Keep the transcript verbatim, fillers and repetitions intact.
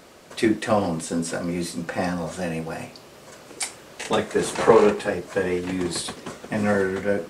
two-tone since I'm using panels anyway. Like this prototype that I used in order to